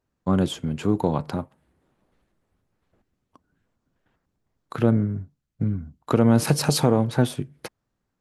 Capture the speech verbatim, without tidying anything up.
원해주면 좋을 것 같아. 그럼, 음, 그러면 새 차처럼 살 수,